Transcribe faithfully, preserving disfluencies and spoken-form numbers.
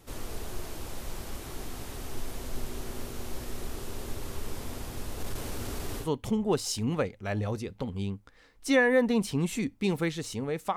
通过行为来了解动因。既然认定情绪并非是行为发